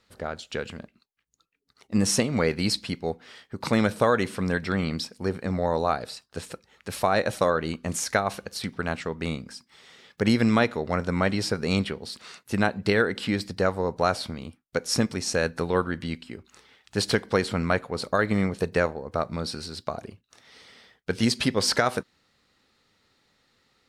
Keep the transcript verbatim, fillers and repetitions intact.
of God's judgment. In the same way, these people who claim authority from their dreams live immoral lives, def- defy authority, and scoff at supernatural beings. But even Michael, one of the mightiest of the angels, did not dare accuse the devil of blasphemy, but simply said, "The Lord rebuke you." This took place when Michael was arguing with the devil about Moses' body. But these people scoff at